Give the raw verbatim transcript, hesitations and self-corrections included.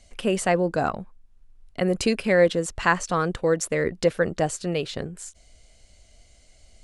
case I will go." And the two carriages passed on towards their different destinations.